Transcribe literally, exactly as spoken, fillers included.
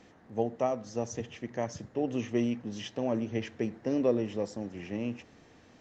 voltados a certificar se todos os veículos estão ali respeitando a legislação vigente.